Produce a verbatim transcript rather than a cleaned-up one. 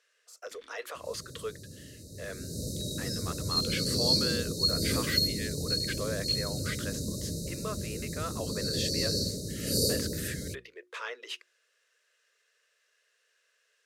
Also einfach ausgedrückt, ähm, eine mathematische Formel oder ein Schachspiel oder die Steuererklärung stressen uns immer weniger, auch wenn es schwer ist, als Gefühle, die mit Peinlichkeit